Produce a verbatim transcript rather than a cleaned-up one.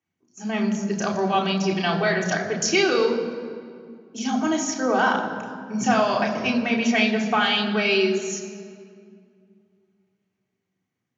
sometimes it's overwhelming to even know where to start. But two, you don't want to screw up. And so I think maybe trying to find ways